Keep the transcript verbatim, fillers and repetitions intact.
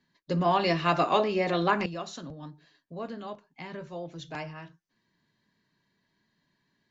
De manlju hawwe allegearre lange jassen oan, huodden op en revolvers by har.